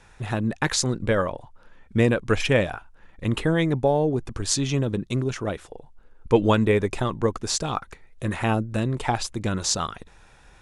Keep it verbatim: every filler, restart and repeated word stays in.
It had an excellent barrel, made at Brescia, and carrying a ball with the precision of an English rifle. But one day the Count broke the stock, and had then cast the gun aside.